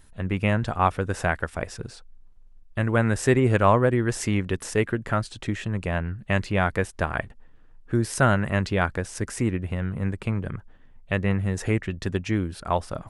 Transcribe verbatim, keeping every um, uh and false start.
and began to offer the sacrifices. And when the city had already received its sacred constitution again, Antiochus died, whose son Antiochus succeeded him in the kingdom, and in his hatred to the Jews also.